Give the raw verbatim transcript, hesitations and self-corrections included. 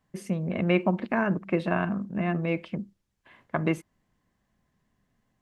Assim, é meio complicado, porque já, né, meio que cabeça